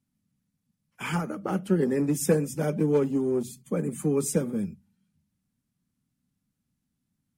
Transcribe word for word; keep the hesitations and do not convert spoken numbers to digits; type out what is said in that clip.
had a battery in the sense that they were used twenty-four seven.